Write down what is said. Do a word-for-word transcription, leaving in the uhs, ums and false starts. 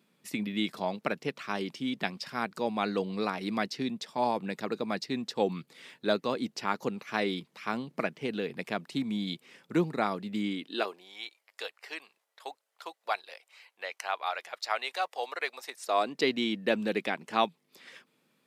สิ่งดีๆของประเทศไทยที่ต่างชาติก็มาหลงไหลมาชื่นชอบนะครับแล้วก็มาชื่นชมแล้วก็อิจฉาคนไทยทั้งประเทศเลยนะครับที่มีเรื่องราวดีๆเหล่านี้เกิดขึ้นทุกทุกวันเลยนะครับเอาละครับเช้านี้ก็ผมเรกมศิษย์สอนใจดีดำเนินรายการครับ